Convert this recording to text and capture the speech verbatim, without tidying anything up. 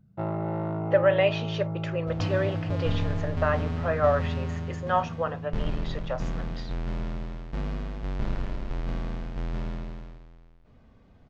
The relationship between material conditions and value priorities is not one of immediate adjustment.